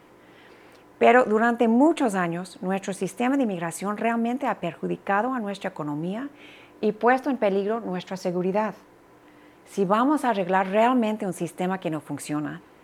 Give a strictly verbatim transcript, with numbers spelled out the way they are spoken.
Pero durante muchos años, nuestro sistema de inmigración realmente ha perjudicado a nuestra economía y puesto en peligro nuestra seguridad. Si vamos a arreglar realmente un sistema que no funciona,